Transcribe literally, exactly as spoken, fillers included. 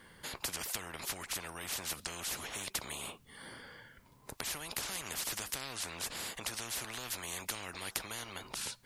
to the third and fourth generations of those who hate me, by showing kindness to the thousands and to those who love me and guard my commandments.